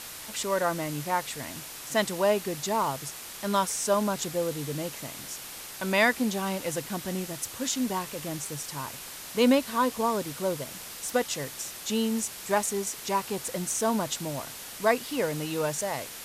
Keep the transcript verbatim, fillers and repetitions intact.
offshored our manufacturing, sent away good jobs, and lost so much ability to make things. American Giant is a company that's pushing back against this tide. They make high-quality clothing, sweatshirts, jeans, dresses, jackets, and so much more, right here in the U S A.